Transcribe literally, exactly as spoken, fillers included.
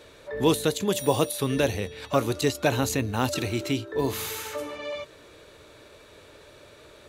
वो सचमुच बहुत सुंदर है और वो जिस तरह से नाच रही थी, उफ।